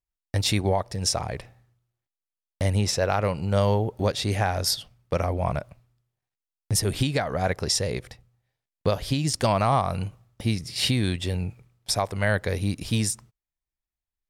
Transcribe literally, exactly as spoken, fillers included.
And she walked inside. And he said, I don't know what she has, but I want it. And so he got radically saved. Well, he's gone on. He's huge in South America. He he's